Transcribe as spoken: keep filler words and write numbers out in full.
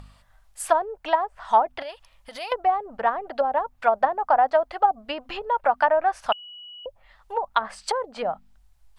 Sunglasses ହଟ୍ରେ ରେ-ବ୍ୟାନ୍ brand ଦ୍ୱାରା ପ୍ରଦାନ କରାଯାଉଥିବା ବିଭିନ୍ନ ପ୍ରକାରର ମୁଁ ଆଶ୍ଚର୍ଯ୍ୟ।